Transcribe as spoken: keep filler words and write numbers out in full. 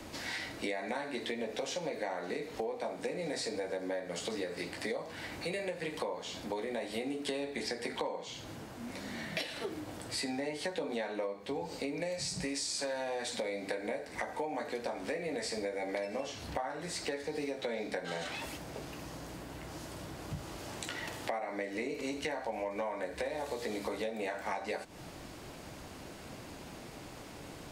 Η ανάγκη του είναι τόσο μεγάλη που όταν δεν είναι συνδεδεμένος στο διαδίκτυο είναι νευρικός, μπορεί να γίνει και επιθετικός. Συνέχεια το μυαλό του είναι στις, στο ίντερνετ, ακόμα και όταν δεν είναι συνδεδεμένος, πάλι σκέφτεται για το ίντερνετ. Παραμελεί ή και απομονώνεται από την οικογένεια άδεια.